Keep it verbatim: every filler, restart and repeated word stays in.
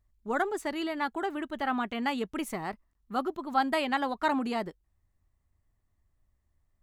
உடம்பு சரியில்லைனா கூட விடுப்பு தர மாட்டேன்னா எப்படி சார்? வகுப்புக்கு வந்தா என்னால உட்கார முடியாது.